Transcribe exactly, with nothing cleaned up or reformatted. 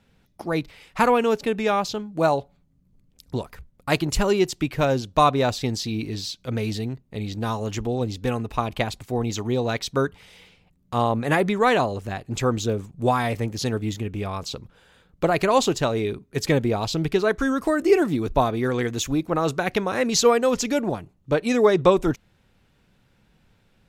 Great. How do I know it's going to be awesome? Well, look, I can tell you it's because Bobby Osiense is amazing, and he's knowledgeable, and he's been on the podcast before, and he's a real expert. Um, and I'd be right all of that in terms of why I think this interview is going to be awesome. But I could also tell you it's going to be awesome because I pre-recorded the interview with Bobby earlier this week when I was back in Miami, so I know it's a good one. But either way, both are